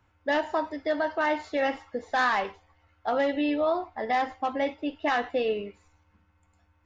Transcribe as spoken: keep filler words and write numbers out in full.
Most of the Democratic sheriffs preside over rural and less populated counties.